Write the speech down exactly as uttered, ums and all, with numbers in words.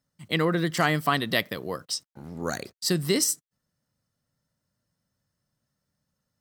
in order to try and find a deck that works. Right. So this